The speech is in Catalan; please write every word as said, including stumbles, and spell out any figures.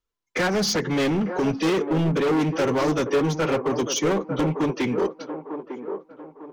Cada segment conté un breu interval de temps de reproducció d'un contingut.